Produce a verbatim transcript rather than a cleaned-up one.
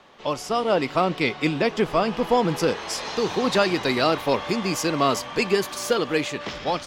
और सारा अली खान के इलेक्ट्रीफाइंग परफॉर्मेंसेस। तो हो जाइए तैयार for Hindi cinema's biggest celebration.